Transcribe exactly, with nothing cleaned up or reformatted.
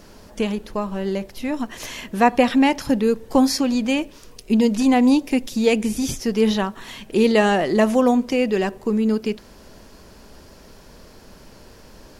Territoire lecture va permettre de consolider une dynamique qui existe déjà et la, la volonté de la communauté